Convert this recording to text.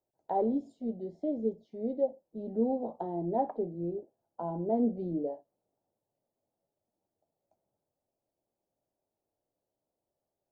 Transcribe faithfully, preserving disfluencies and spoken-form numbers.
À l'issue de ses études, il ouvre un atelier à Mainville.